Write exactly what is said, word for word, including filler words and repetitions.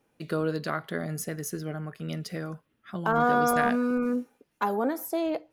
go to the doctor and say, this is what I'm looking into? How long um, ago was that? I want to say